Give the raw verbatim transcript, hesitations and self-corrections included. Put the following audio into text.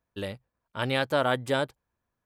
ले, आनी आतां राज्यांत